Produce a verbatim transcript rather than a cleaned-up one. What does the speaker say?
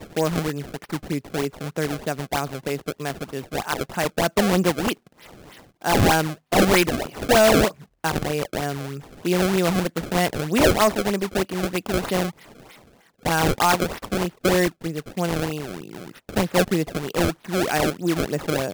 four hundred sixty-two tweets and thirty-seven thousand Facebook messages that I type up and then delete um, every day. So I am feeling you one hundred percent, and we are also going to be taking a vacation um, August twenty-third through the twenty, twenty-fourth through the twenty-eighth. We, I, we won't miss a,